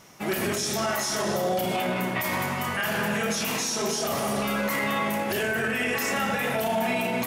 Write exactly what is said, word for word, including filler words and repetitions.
With your smile so warm and your cheeks so soft, there is nothing for me